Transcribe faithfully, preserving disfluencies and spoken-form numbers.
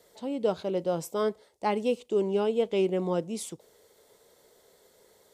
تای داخل داستان در یک دنیای غیرمادی سکون